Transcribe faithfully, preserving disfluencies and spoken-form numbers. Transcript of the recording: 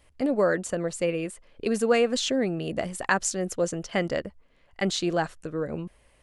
In a word, said Mercedes, it was a way of assuring me that his abstinence was intended, and she left the room.